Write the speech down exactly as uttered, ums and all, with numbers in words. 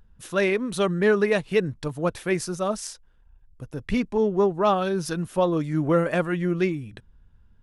Flames are merely a hint of what faces us, but the people will rise and follow you wherever you lead.